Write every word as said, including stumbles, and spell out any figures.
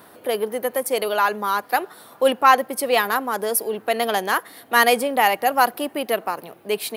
പ്രകൃതിദത്ത ചേരുവകളാൽ മാത്രം ഉൽപ്പാദിപ്പിച്ചവയാണ് mothers ഉൽപ്പന്നങ്ങളെന്ന് managing director Varkey Peter പറഞ്ഞു. ദക്ഷിണ